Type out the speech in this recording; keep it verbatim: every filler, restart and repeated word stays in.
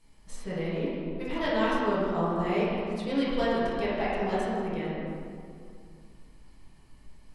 City. We've had a nice work holiday. It's really pleasant to get back to lessons again.